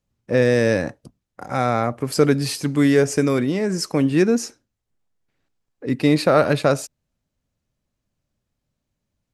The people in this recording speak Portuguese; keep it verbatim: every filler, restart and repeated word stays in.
É, a professora distribuía cenourinhas escondidas e quem acha- achasse